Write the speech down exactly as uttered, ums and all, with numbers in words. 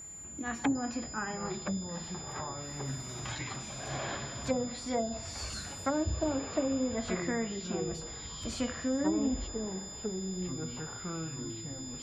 National Wanted Island. There's this. First I'll show you the security cameras. The security. First I'll show you the security cameras.